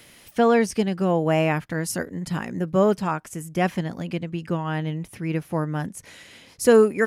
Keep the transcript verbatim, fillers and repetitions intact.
Filler's going to go away after a certain time. The Botox is definitely going to be gone in three to four months. So you're